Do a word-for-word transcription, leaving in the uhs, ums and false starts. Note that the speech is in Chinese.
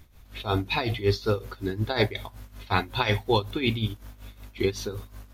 反派角色可能代表反派或对立角色。